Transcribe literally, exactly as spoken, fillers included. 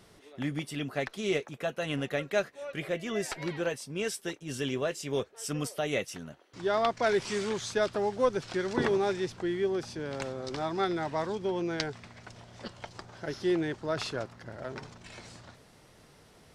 Любителям хоккея и катания на коньках приходилось выбирать место и заливать его самостоятельно. Я в опале сижу с шестидесятого года. Впервые у нас здесь появилась нормально оборудованная хоккейная площадка.